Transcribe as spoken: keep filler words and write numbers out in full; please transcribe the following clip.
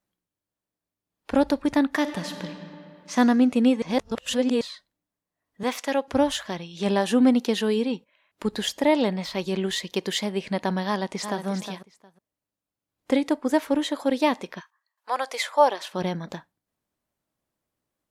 Πρώτο που ήταν κάτασπρη, σαν να μην την είδε έτος. Δεύτερο πρόσχαρη, γελαζούμενη και ζωηρή, που τους τρέλαινε σαν γελούσε και τους έδειχνε τα μεγάλα της τα δόντια. Τρίτο που δεν φορούσε χωριάτικα, μόνο της χώρας φορέματα.